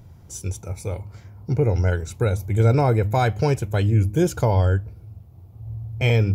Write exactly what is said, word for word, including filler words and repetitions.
and stuff. So I'm gonna put on American Express because I know I get five points if I use this card and